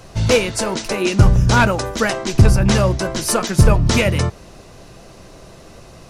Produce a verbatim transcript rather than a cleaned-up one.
Hey, it's okay, you know, I don't fret because I know that the suckers don't get it.